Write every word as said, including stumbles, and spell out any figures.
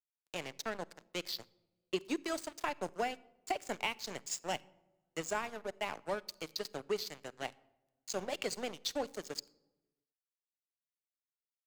and internal conviction. If you feel some type of way, take some action and slay. Desire without works is just a wish and delay. So make as many choices as